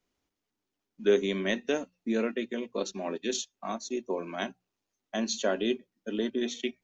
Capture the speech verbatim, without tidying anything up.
There he met the theoretical cosmologist R. C. Tolman and studied relativistic